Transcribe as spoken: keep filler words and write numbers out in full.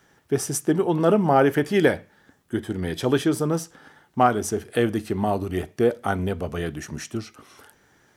ve sistemi onların marifetiyle götürmeye çalışırsınız. Maalesef evdeki mağduriyet de anne babaya düşmüştür.